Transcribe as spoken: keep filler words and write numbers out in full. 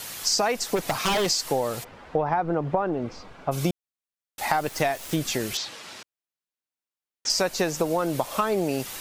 Sites with the highest score will have an abundance of these habitat features, such as the one behind me